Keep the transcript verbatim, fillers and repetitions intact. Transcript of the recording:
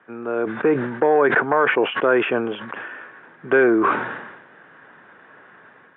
the big boy commercial stations do.